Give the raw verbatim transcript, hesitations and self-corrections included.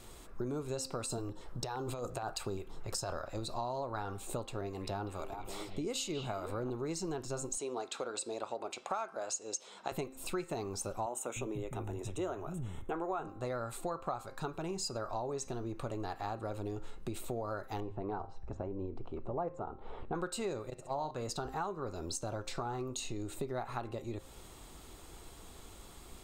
remove this person, downvote that tweet, et cetera. It was all around filtering and downvoting. The issue, however, and the reason that it doesn't seem like Twitter's made a whole bunch of progress is, I think, three things that all social media companies are dealing with. Number one, they are a for-profit company, so they're always going to be putting that ad revenue before anything else because they need to keep the lights on. Number two, it's all based on algorithms that are trying to figure out how to get you to